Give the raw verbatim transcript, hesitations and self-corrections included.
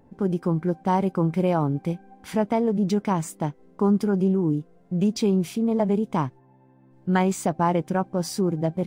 di complottare con Creonte, fratello di Giocasta, contro di lui, dice infine la verità. Ma essa pare troppo assurda per